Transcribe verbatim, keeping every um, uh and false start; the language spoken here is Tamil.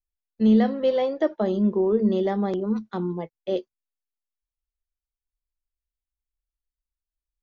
நிலம் விளைந்த பைங்கூழ் நிலைமையும் அம்மட்டே.